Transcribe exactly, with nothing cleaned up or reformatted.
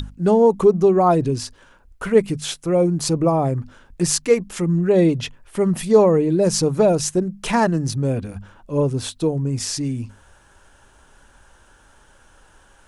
nor could the riders, crickets thrown sublime, escape from rage, from fury less averse than cannon's murder o'er the stormy sea.